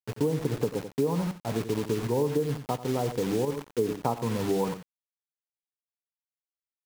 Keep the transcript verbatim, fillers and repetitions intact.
La sua interpretazione ha ricevuto il Golden Satellite Award e il Saturn Award.